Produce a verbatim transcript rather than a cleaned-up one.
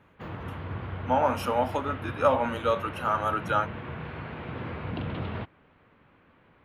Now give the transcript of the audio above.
مامان شما خودت دیدی آقا میلاد رو که همه رو جمع